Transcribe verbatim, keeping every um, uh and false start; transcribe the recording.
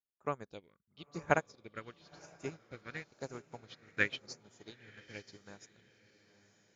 Кроме того, гибкий характер добровольческих сетей позволяет оказывать помощь нуждающемуся населению на оперативной основе.